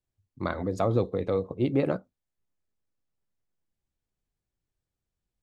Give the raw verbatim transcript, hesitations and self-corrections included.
Mảng về giáo dục thì tôi ít biết đó.